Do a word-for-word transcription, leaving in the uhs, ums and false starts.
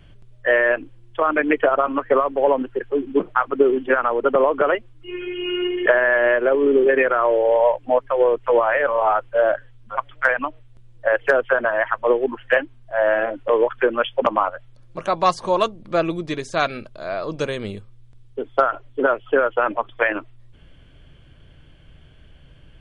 two hundred meter araan markii laba boqol oo mitir xaafada u jiraan wadada loo galay laba wiil yaryar oo mooto wada waaye oo aad tuqeeno sidaasana ay xabado ugu dhufteen oo waqti meesha ku dhamaaday marka baaskoolad baa lagu dilay saan u dareemayo sidaas sidaas aan tuqeeno